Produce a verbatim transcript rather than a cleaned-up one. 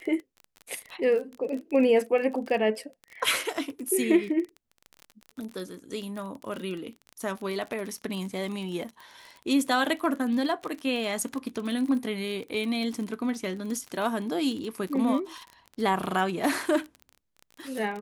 Yo cu unidas por el cucaracho. Sí. Entonces, sí, no, horrible. O sea, fue la peor experiencia de mi vida. Y estaba recordándola porque hace poquito me lo encontré en el centro comercial donde estoy trabajando y, y fue como Ujú. la rabia. Ya.